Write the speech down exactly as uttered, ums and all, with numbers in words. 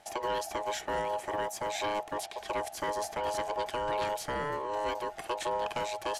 Z tego miejsca wyszła informacja, że polski kierowca zostanie zawodnikiem Williamsa. Według dziennikarzy to jest